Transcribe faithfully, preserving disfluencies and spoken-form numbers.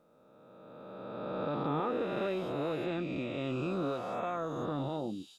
And he was far from home.